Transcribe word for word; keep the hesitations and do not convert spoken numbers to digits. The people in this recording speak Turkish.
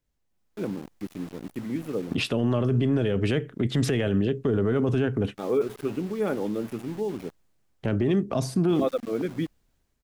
Öyle mi? Geçen sene iki bin yüz lira mı? İşte onlar da bin lira yapacak ve kimse gelmeyecek. Böyle böyle batacaklar. Ha, çözüm bu yani. Onların çözümü bu olacak. Yani benim aslında... Madem öyle bir